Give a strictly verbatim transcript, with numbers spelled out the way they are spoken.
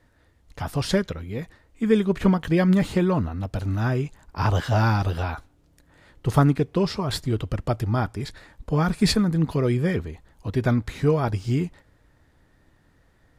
Καθώς έτρωγε, είδε λίγο πιο μακριά μια χελώνα να περνάει αργά-αργά. Του φάνηκε τόσο αστείο το περπάτημά της που άρχισε να την κοροϊδεύει ότι ήταν πιο αργή